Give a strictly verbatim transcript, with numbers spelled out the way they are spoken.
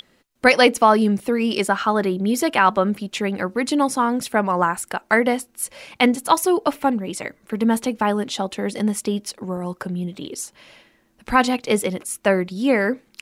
Bright Lights Volume three is a holiday music album featuring original songs from Alaska artists, and it's also a fundraiser for domestic violence shelters in the state's rural communities. The project is in its third year,